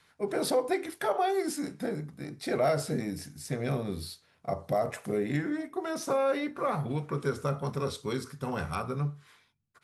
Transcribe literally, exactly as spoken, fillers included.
O pessoal tem que ficar mais, tem- tem- tirar esse, ser menos apático aí e começar a ir para a rua protestar contra as coisas que estão erradas, não?